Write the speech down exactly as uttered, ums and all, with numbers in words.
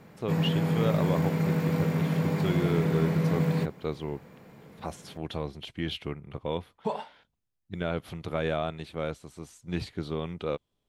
Schiffe, aber hauptsächlich hat mich Flugzeuge äh, gezockt. Ich habe da so fast zweitausend Spielstunden drauf. Boah. Innerhalb von drei Jahren. Ich weiß, das ist nicht gesund,